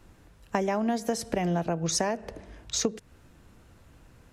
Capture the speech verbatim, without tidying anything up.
Allà on es desprèn l'arrebossat, s'obté